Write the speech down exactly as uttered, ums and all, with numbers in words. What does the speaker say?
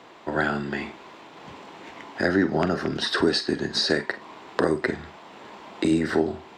around me. Every one of them's twisted and sick, broken, evil,